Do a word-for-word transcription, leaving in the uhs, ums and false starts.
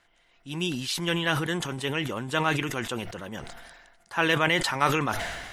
이미 이십 년이나 흐른 전쟁을 연장하기로 결정했더라면 탈레반의 장악을 막아